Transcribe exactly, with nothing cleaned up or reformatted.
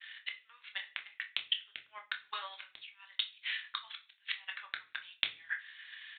The movement mixed with more goodwill than strategy cost the Fanaco Company dear.